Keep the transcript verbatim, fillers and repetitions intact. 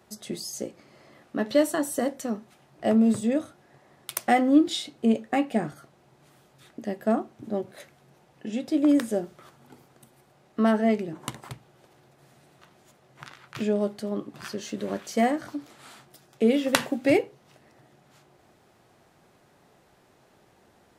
astuce. Ma pièce à sept, elle mesure un inch et un quart. D'accord? Donc, j'utilise ma règle. Je retourne parce que je suis droitière. Et je vais couper